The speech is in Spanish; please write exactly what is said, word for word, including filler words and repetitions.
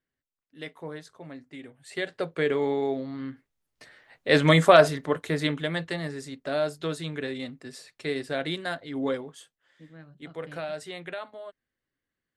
le coges como el tiro, ¿cierto? Pero mm, es muy fácil porque simplemente necesitas dos ingredientes, que es harina y huevos. Y huevos, Y ok. por cada cien gramos